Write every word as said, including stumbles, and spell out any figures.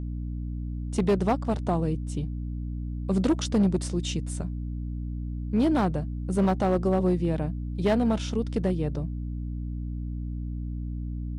Тебе два квартала идти. Вдруг что-нибудь случится? Не надо, замотала головой Вера, я на маршрутке доеду.